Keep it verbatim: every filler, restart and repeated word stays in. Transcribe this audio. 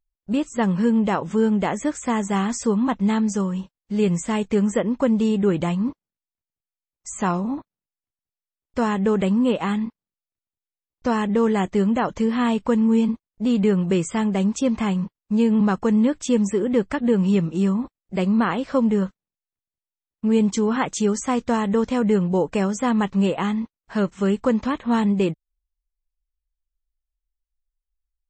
Biết rằng Hưng Đạo Vương đã rước Sa Giá xuống mặt Nam rồi, liền sai tướng dẫn quân đi đuổi đánh. sáu. Toa Đô đánh Nghệ An. Toa Đô là tướng đạo thứ hai quân Nguyên, đi đường bể sang đánh Chiêm Thành, nhưng mà quân nước Chiêm giữ được các đường hiểm yếu, đánh mãi không được. Nguyên chúa Hạ Chiếu sai Toa Đô theo đường bộ kéo ra mặt Nghệ An, hợp với quân Thoát Hoan để